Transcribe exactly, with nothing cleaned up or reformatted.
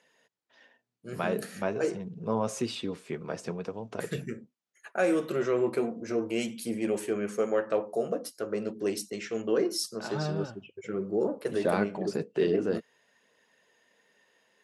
Uhum. Mas, mas Aí, assim, não assisti o filme, mas tenho muita vontade. aí outro jogo que eu joguei que virou filme foi Mortal Kombat, também no PlayStation dois. Não sei se você Ah, já jogou, que daí já, também com virou certeza. filme.